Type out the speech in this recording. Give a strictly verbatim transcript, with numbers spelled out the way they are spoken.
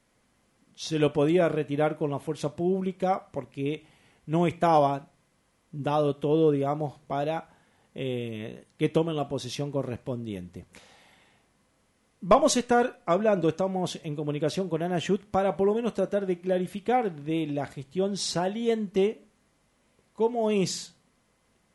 se lo podía retirar con la fuerza pública porque no estaba dado todo, digamos, para eh, que tomen la posición correspondiente. Vamos a estar hablando, estamos en comunicación con Ana Yut para por lo menos tratar de clarificar de la gestión saliente cómo es